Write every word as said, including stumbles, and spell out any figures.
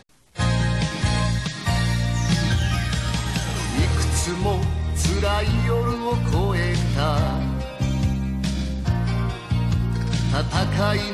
いくつも辛い夜を越えた戦い